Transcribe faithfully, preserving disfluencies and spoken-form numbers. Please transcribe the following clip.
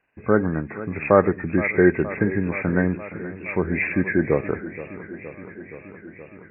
Pregnant, the father to be stated, thinking of a name for his future daughter.